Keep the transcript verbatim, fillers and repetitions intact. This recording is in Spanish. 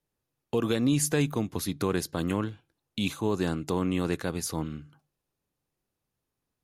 Organista y compositor español, hijo de Antonio de Cabezón.